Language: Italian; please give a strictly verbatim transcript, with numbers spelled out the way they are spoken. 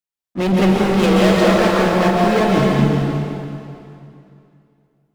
mentre il corriere gioca con la